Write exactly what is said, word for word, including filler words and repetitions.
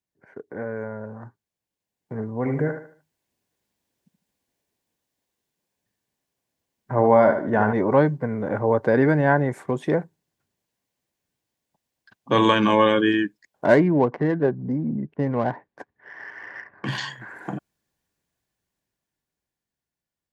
آه الفولجا. هو يعني قريب من، هو تقريبا يعني في روسيا. الله ينور عليك. ايوه كده، دي اتنين واحد.